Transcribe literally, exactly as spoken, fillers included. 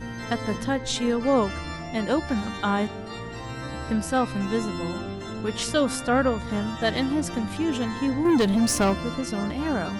At the touch she awoke, and opened up eyes, himself invisible, which so startled him that in his confusion he wounded himself with his own arrow.